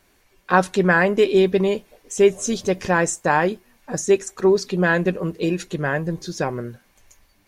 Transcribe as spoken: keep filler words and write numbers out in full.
Auf Gemeindeebene setzt sich der Kreis Dai aus sechs Großgemeinden und elf Gemeinden zusammen.